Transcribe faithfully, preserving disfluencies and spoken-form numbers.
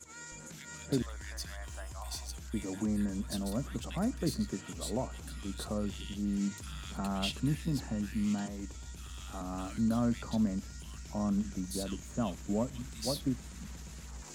It is a win and, and all that, but I actually think this is a loss because the uh, Commission has made uh, no comment on the jab itself. What what this